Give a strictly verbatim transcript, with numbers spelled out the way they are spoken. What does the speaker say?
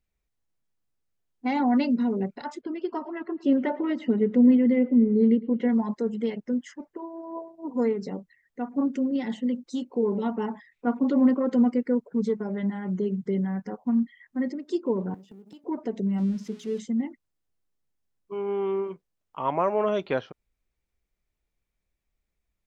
হ্যাঁ, অনেক ভালো লাগতো। আচ্ছা, তুমি কি কখনো এরকম চিন্তা করেছো যে তুমি যদি এরকম লিলিপুটের মতো যদি একদম ছোট হয়ে যাও, তখন তুমি আসলে কি করবা? বা তখন তো মনে করো তোমাকে কেউ খুঁজে পাবে না, দেখবে না, তখন মানে তুমি কি করবা, আসলে কি করতে তুমি এমন সিচুয়েশনে? উম আমার মনে হয় কি আসলে